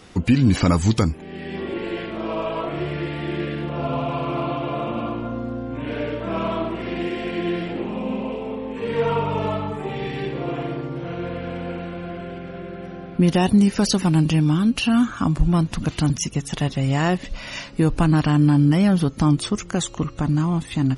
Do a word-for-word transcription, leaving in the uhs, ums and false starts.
Mobily ny fanavotana. Mirary ny fahasoavan'Andriamanitra amboma ny tonga trantsika tsirairay avy eo ampanarana anay amin'izao tantsoroka sy kolompanao amin'ny fianakaviana.